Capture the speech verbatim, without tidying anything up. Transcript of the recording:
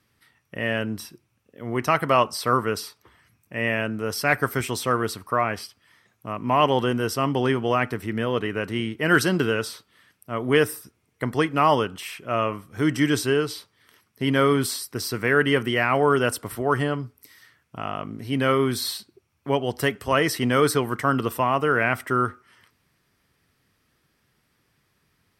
And when we talk about service and the sacrificial service of Christ, uh, modeled in this unbelievable act of humility, that he enters into this uh, with complete knowledge of who Judas is. He knows the severity of the hour that's before him. Um, he knows what will take place. He knows he'll return to the Father after